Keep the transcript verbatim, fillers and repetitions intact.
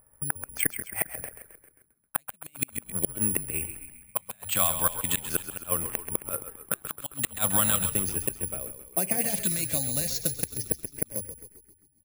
going through your head. I could maybe do one day of that job where I could just out and about. One day I'd run out of things to think about. Like I'd have to make a list of things to think about.